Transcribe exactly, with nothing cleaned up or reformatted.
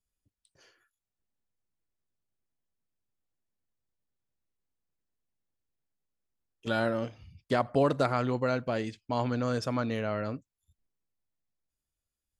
Claro, que aportas algo para el país, más o menos de esa manera, ¿verdad?